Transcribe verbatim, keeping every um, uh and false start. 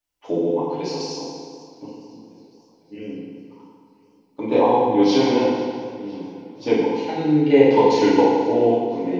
보고 막 그랬었어. 음. 근데 어 요즘은 음 이제 뭐 하는 게 더 즐겁고 근데